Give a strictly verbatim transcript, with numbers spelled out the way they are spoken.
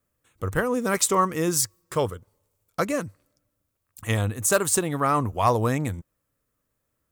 But apparently the next storm is COVID. Again. And instead of sitting around wallowing and